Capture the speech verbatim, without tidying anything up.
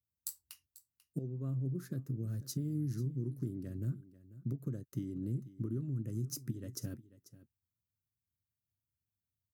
Obubaho bushatu bwa kyenju burukwingana bukuratiine buri omunda y'ekipiira kya